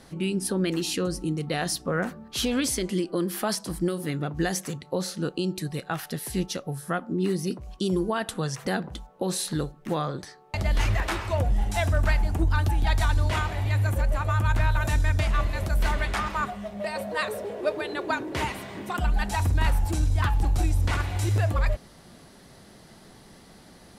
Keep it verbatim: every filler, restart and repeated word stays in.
doing so many shows in the diaspora. She recently, on first of November, blasted Oslo into the after future of rap music in what was dubbed Oslo World.